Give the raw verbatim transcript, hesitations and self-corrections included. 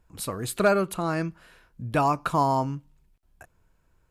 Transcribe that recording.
I'm sorry, stratotime dot com.